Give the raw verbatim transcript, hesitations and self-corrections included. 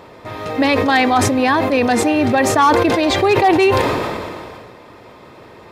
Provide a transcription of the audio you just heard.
महकमा मौसमियात ने मज़ीद बरसात की पेशगोई कर दी।